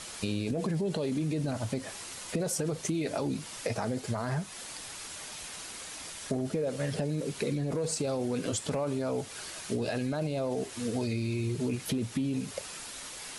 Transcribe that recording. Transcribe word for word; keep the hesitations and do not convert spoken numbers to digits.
ممكن يكونوا طيبين جدا على فكره، في ناس طيبه كتير قوي اتعاملت معاها وكده، من روسيا واستراليا والمانيا والفلبين،